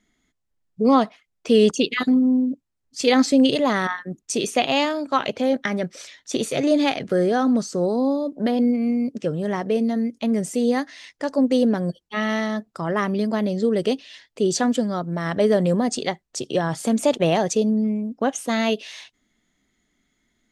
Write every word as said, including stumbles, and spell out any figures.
Đúng rồi, thì chị đang chị đang suy nghĩ là chị sẽ gọi thêm à nhầm, chị sẽ liên hệ với ờ, một số bên kiểu như là bên um, agency á, các công ty mà người ta có làm liên quan đến du lịch ấy, thì trong trường hợp mà bây giờ nếu mà chị đặt chị ờ, xem xét vé ở trên website